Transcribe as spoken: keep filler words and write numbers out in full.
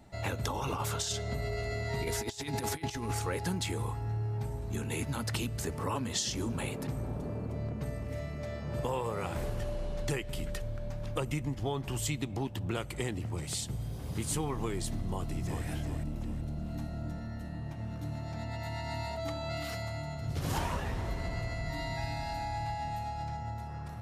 helped all of us. If this individual threatened you, you need not keep the promise you made. All right, take it. I didn't want to see the boot black anyways. It's always muddy there.